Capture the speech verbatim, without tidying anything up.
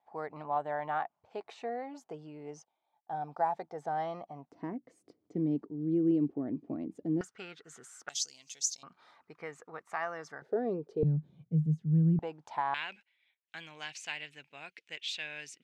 important. While there are not pictures, they use um, graphic design and text to make really important points. And this page is especially interesting because what Silo is referring to is this really big tab on the left side of the book that shows